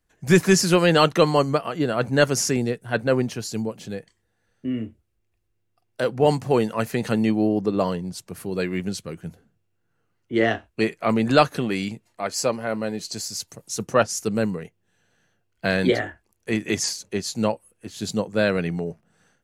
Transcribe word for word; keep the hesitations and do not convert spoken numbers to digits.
This, this is what I mean. I'd gone my, you know, I'd never seen it, had no interest in watching it. Mm. At one point, I think I knew all the lines before they were even spoken. Yeah. It, I mean, luckily, I've somehow managed to su- suppress the memory, and yeah. it, it's it's not it's just not there anymore.